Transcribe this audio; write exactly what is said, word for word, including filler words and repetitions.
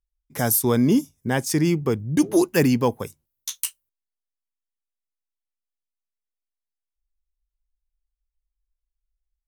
kasuwanni na ci riba dubu ɗari bakwai.